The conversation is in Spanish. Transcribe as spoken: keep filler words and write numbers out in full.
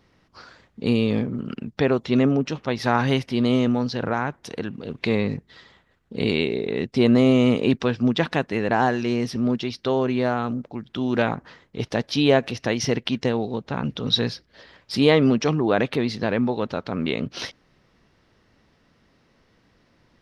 eh, pero tiene muchos paisajes, tiene Montserrat, el, el que eh, tiene y pues muchas catedrales, mucha historia, cultura. Está Chía, que está ahí cerquita de Bogotá, entonces sí hay muchos lugares que visitar en Bogotá también.